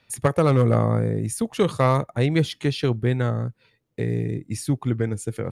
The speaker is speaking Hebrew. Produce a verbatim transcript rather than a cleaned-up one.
סיפרת לנו על העיסוק שלך, האם יש קשר בין העיסוק לבין הספר?